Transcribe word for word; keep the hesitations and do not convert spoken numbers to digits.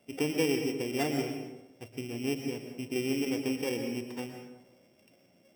Se encuentra desde Tailandia hasta Indonesia, incluyendo la cuenca del Mekong.